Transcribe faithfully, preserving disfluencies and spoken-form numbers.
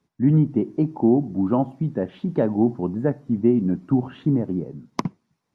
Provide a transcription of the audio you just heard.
L'unité Echo bouge ensuite à Chicago pour désactiver une tour chimérienne.